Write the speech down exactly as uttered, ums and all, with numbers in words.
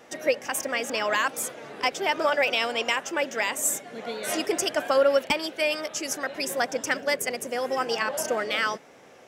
To create customized nail wraps. I actually have them on right now, and they match my dress. Look at you. So you can take a photo of anything, choose from a pre-selected templates, and it's available on the App Store now.